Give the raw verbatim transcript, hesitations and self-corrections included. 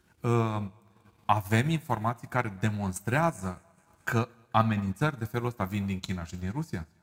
Avem informații care demonstrează că amenințări de felul ăsta vin din China și din Rusia?